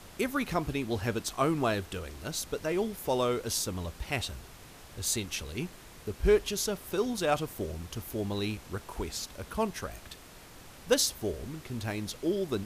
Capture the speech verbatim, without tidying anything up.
Every company will have its own way of doing this, but they all follow a similar pattern. Essentially, the purchaser fills out a form to formally request a contract. This form contains all the